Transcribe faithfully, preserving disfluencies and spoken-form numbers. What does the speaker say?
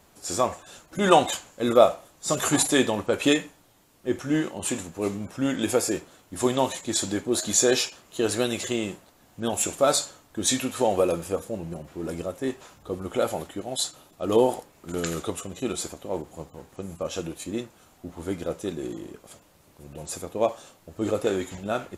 C'est simple. Plus l'encre, elle va s'incruster dans le papier, et plus, ensuite, vous ne pourrez plus l'effacer. Il faut une encre qui se dépose, qui sèche, qui reste bien écrit, mais en surface, que si toutefois on va la faire fondre, mais on peut la gratter, comme le claf en l'occurrence, alors, le, comme ce qu'on écrit, le Sefer Torah, vous prenez une paracha de Tfilin, vous pouvez gratter les... Enfin, dans le Sefer Torah, on peut gratter avec une lame et